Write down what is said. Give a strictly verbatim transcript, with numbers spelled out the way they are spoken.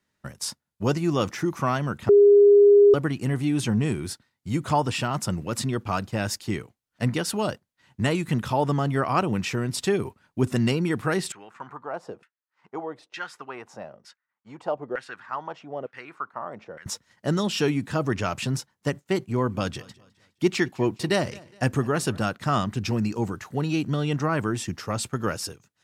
Whether you love true crime or celebrity interviews or news, you call the shots on what's in your podcast queue. And guess what? Now you can call them on your auto insurance too with the Name Your Price tool from Progressive. It works just the way it sounds. You tell Progressive how much you want to pay for car insurance, and they'll show you coverage options that fit your budget. Get your quote today at Progressive dot com to join the over twenty-eight million drivers who trust Progressive.